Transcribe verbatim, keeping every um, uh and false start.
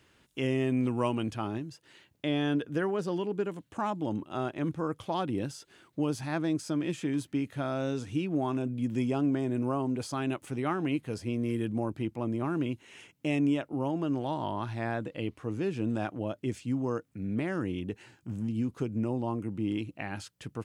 in the Roman times. And there was a little bit of a problem. Uh, Emperor Claudius was having some issues because he wanted the young man in Rome to sign up for the army because he needed more people in the army. And yet Roman law had a provision that if you were married, you could no longer be asked to perform